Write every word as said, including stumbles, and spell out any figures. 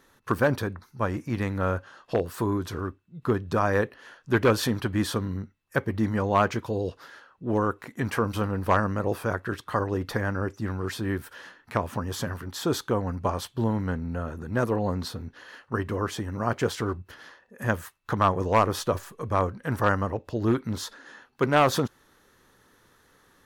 prevented by eating uh, whole foods or good diet. There does seem to be some epidemiological work in terms of environmental factors. Carly Tanner at the University of California, San Francisco, and Bas Bloem in uh, the Netherlands, and Ray Dorsey in Rochester have come out with a lot of stuff about environmental pollutants. But now, since